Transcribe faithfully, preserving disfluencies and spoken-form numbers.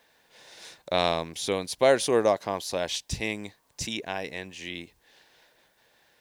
Um, so inspired solar dot com slash ting, T I N G.